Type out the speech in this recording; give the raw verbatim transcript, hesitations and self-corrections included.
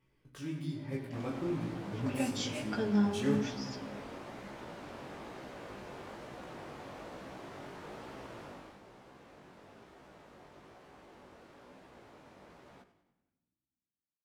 Включи канал ужасы.